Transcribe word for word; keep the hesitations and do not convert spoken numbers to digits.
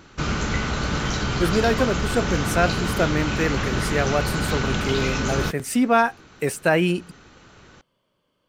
Pues mira, ahorita me puse a pensar justamente lo que decía Watson sobre que la defensiva está ahí